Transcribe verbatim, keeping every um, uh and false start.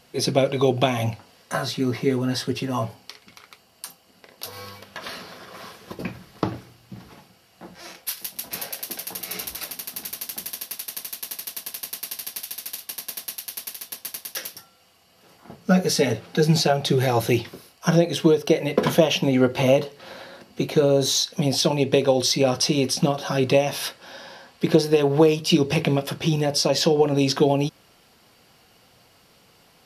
It's about to go bang, as you'll hear when I switch it on. Like I said, doesn't sound too healthy. I think it's worth getting it professionally repaired because, I mean, it's only a big old C R T, it's not high def. Because of their weight, you'll pick them up for peanuts. I saw one of these go on eBay.